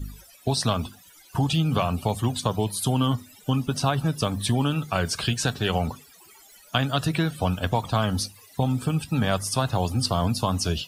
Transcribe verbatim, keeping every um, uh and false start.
Russland. Putin warnt vor Flugverbotszone und bezeichnet Sanktionen als Kriegserklärung. Ein Artikel von Epoch Times vom fünften März zweitausendzweiundzwanzig.